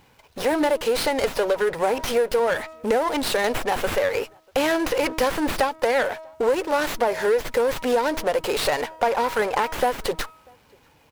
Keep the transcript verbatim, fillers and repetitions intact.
Your medication is delivered right to your door. No insurance necessary. And it doesn't stop there. Weight Loss by Hers goes beyond medication by offering access to